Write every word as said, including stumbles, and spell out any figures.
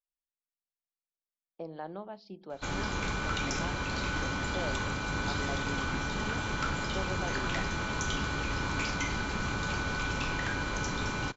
En la nova situació, el monarca compeu amb la jurisdicció sobre la vila.